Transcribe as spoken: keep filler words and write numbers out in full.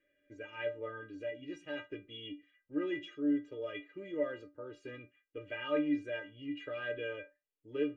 that I've learned is that you just have to be really true to like who you are as a person, the values that you try to live